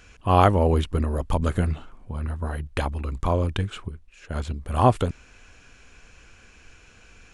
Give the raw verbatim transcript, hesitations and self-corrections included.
I've always been a Republican whenever I dabbled in politics, which hasn't been often.